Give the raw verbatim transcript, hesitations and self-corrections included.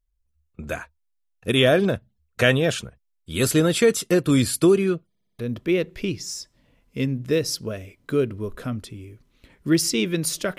Да. Реально? Конечно. Если начать эту историю... And be at peace. In this way, good will come to you. Receive instruction.